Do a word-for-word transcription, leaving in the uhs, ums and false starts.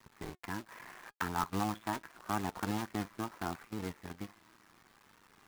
c'est le cas. Alors mon chat sera la première bien sûr à offrir les services